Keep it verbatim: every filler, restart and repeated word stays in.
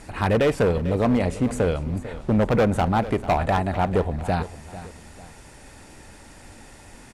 หารายได้เสริมแล้วก็มีอาชีพเสริมคุณนพดลสามารถติดต่อได้นะครับเดี๋ยวผมจะ